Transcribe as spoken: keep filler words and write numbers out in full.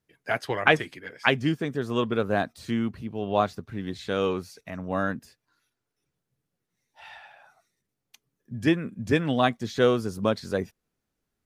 That's what I'm I, taking it as. I do think there's a little bit of that too. People watched the previous shows and weren't didn't didn't like the shows as much as I